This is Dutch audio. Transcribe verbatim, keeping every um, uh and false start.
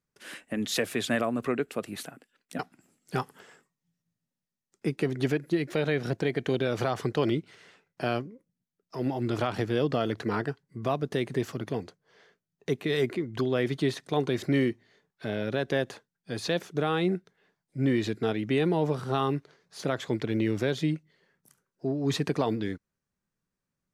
En S E F is een heel ander product wat hier staat. Ja, ja. ja. Ik, je, ik werd even getriggerd door de vraag van Tony. Uh, om, om de vraag even heel duidelijk te maken. Wat betekent dit voor de klant? Ik, ik bedoel eventjes, de klant heeft nu uh, Red Hat uh, S E F draaien. Nu is het naar I B M overgegaan. Straks komt er een nieuwe versie. Hoe, hoe zit de klant nu?